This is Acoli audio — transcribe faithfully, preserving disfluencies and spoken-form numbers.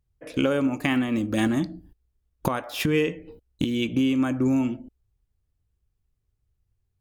loyo mukene-ni bene kot cwe igi madwong.